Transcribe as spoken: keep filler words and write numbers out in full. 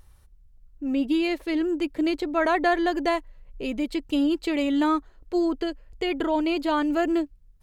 मिगी एह् फिल्म दिक्खने च बड़ा डर लगदा ऐ। एह्दे च केईं चड़ेलां, भूत ते डरौने जानवर न।